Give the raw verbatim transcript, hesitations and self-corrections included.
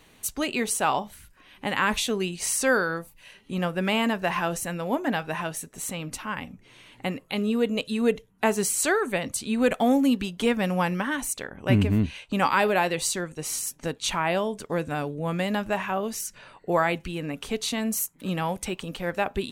split yourself and actually serve, you know, the man of the house and the woman of the house at the same time. And and you would, you would, as a servant, you would only be given one master. Like mm-hmm. if, you know, I would either serve the, the child or the woman of the house, or I'd be in the kitchen, you know, taking care of that. But